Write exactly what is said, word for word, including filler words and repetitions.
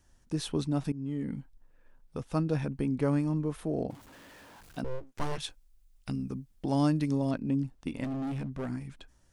This was nothing new. The thunder had been going on before, and the bright and the blinding lightning the enemy had braved.